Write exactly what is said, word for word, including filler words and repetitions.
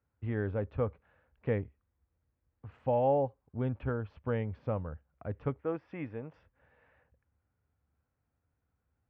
here is I took, okay, fall, winter, spring, summer. I took those seasons